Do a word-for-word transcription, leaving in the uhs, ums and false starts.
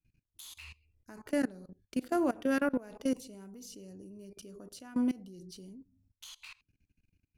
Akelo tye ka wa twero rwatte i ceng abicel i nge tyeko cam me dyeceng.